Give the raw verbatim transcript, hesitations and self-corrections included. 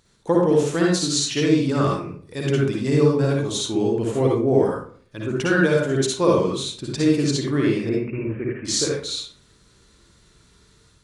Corporal Francis J. Young entered the Yale Medical School before the war and returned after its close to take his degree in eighteen fifty-six.